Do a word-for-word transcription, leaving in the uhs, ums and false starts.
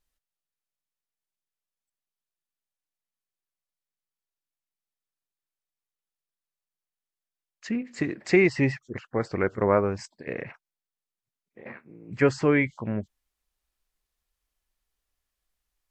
Sí, sí, sí, sí, sí, por supuesto, lo he probado. Este, eh, yo soy como,